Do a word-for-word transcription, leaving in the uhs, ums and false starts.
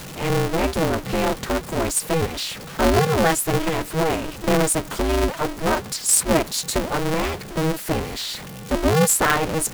and a regular pale turquoise finish. A little less than halfway, there is a clean, abrupt switch to a matte blue finish. The blue side is